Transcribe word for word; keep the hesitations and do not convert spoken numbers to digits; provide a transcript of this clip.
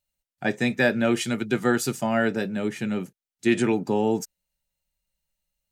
I think that notion of a diversifier, that notion of digital gold,